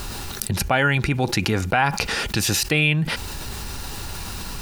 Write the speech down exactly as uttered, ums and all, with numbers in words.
inspiring people to give back, to sustain,